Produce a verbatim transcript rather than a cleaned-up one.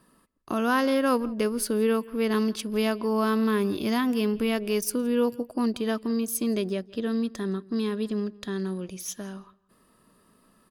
Olwaleero obudde busuubirwa okubeera mu kibuyaga ow'amaanyi era ng'embuyaga esuubirwa okukuntira ku misinde gya kilomita makumi abiri mu ttaano buli ssaawa.